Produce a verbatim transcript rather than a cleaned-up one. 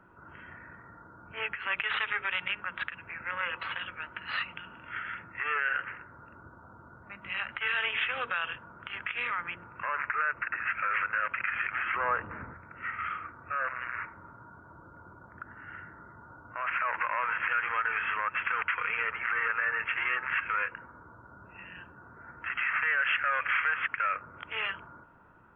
Yeah, because I guess everybody in England's going to be really upset about this, you know? Yeah. I mean, how, how do you feel about it? Do you care? I mean... I'm glad that it's over now, because it was like... Um... I felt that I was the only one who was, like, still putting any real energy into it. Yeah. Did you see our show at Frisco? Yeah.